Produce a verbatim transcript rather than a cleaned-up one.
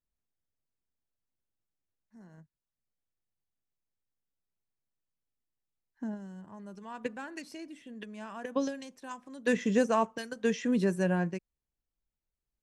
Ha. Ha, anladım abi, ben de şey düşündüm ya, arabaların etrafını döşeceğiz, altlarını döşümeyeceğiz herhalde.